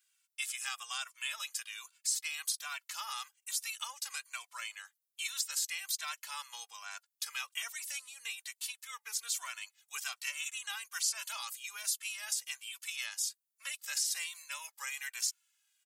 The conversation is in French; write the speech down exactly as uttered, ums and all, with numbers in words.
If you have a lot of mailing to do, Stamps dot com is the ultimate no-brainer. Use the Stamps dot com mobile app to mail everything you need to keep your business running with up to eighty-nine percent off U S P S and U P S. Make the same no-brainer decision.